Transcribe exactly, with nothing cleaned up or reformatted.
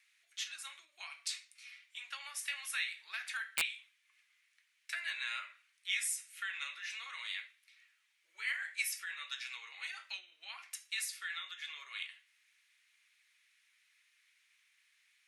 utilizando what. Então nós temos aí, letter A. Tananã is Fernando de Noronha. Where is Fernando de Noronha ou what is Fernando de Noronha?